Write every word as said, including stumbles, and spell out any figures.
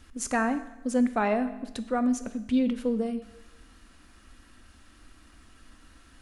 The sky was on fire with the promise of a beautiful day.